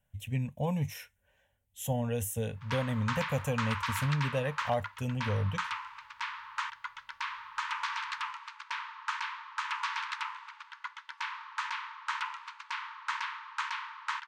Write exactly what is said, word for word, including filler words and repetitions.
iki bin on üç sonrası döneminde Katar'ın etkisinin giderek arttığını gördük.